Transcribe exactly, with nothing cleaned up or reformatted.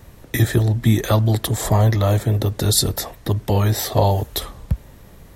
If he'll be able to find life in the desert, the boy thought.